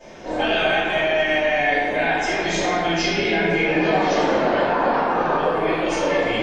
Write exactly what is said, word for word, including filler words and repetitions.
Grazie, ho fatto il C D anche